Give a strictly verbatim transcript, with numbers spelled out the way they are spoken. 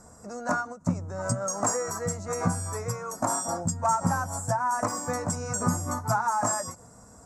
Na multidão desejei o teu corpo abraçar e o pedido para